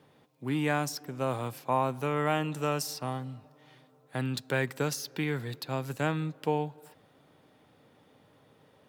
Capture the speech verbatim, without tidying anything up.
We ask the Father and the Son, and beg the Spirit of them both,